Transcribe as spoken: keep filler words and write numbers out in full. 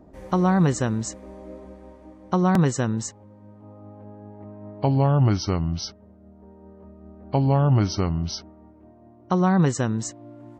Alarmisms. Alarmisms. Alarmisms. Alarmisms. Alarmisms.